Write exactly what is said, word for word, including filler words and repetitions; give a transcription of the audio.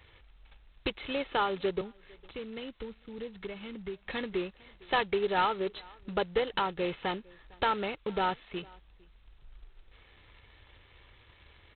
ਪਿਛਲੇ ਸਾਲ ਜਦੋਂ ਚੇਨਈ ਤੋਂ ਸੂਰਜ ਗ੍ਰਹਿਣ ਦੇਖਣ ਦੇ ਸਾਡੇ ਰਾਹ ਵਿੱਚ ਬੱਦਲ ਆ ਗਏ ਸਨ ਤਾਂ ਮੈਂ ਉਦਾਸ ਸੀ।